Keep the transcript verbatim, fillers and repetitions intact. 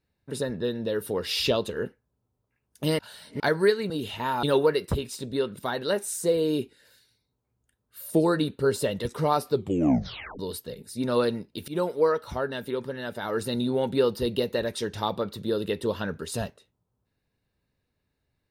percent then therefore shelter. And I really have, you know, what it takes to be able to provide, let's say, forty percent across the board, those things, you know, and if you don't work hard enough, you don't put enough hours, then you won't be able to get that extra top up to be able to get to one hundred percent.